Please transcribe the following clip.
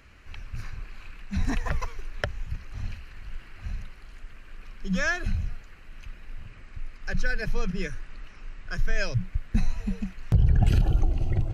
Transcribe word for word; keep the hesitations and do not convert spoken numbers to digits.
You good? I tried to flip you. I failed.